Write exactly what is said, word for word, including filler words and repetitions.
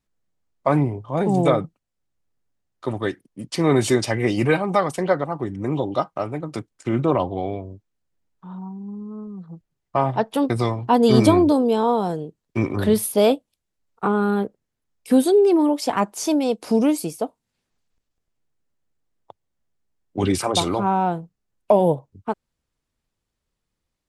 아니, 아니, 어, 진짜, 그 뭔가 이 친구는 지금 자기가 일을 한다고 생각을 하고 있는 건가? 라는 생각도 들더라고. 아, 아, 아, 좀, 그래서, 아니, 이 음, 정도면, 음, 음. 글쎄, 아, 교수님은 혹시 아침에 부를 수 있어? 우리 막 사무실로? 한, 어, 한,